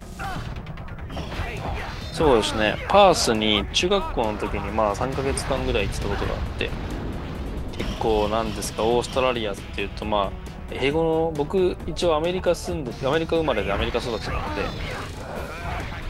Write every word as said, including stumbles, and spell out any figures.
そうですね。パースに中学校の時にまあさんかげつかんぐらい行ってたことがあって、結構なんですか、オーストラリアっていうとまあ、英語の、僕一応アメリカ住んで、アメリカ生まれでアメリカ育ちなので、